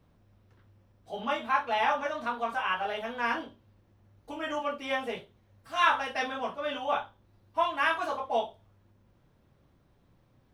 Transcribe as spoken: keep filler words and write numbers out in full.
ผมไม่พักแล้วไม่ต้องทำความสะอาดอะไรทั้งนั้นคุณไปดูบนเตียงสิคราบอะไรเต็มไปหมดก็ไม่รู้อ่ะห้องน้ำก็สกปรก